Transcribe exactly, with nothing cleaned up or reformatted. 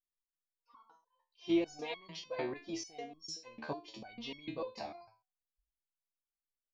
He is managed by Ricky Simms and coached by Jimmy Bota.